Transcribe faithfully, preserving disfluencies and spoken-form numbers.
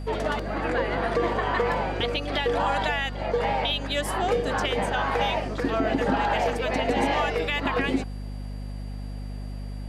I think that more than being useful to change something or the politicians will change is more to get a country.